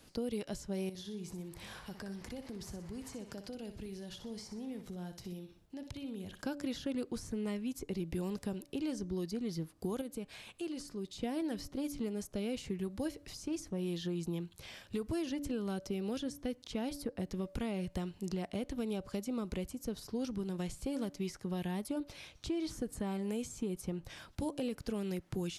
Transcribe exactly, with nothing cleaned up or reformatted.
истории о своей жизни, о конкретном событии, которое произошло с ними в Латвии. Например, как решили усыновить ребенка, или заблудились в городе, или случайно встретили настоящую любовь всей своей жизни. Любой житель Латвии может стать частью этого проекта. Для этого необходимо обратиться в службу новостей Латвийского радио через социальные сети, по электронной почте